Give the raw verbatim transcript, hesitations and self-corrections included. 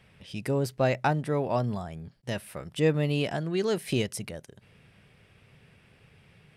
He goes by Andro online. They're from Germany and we live here together.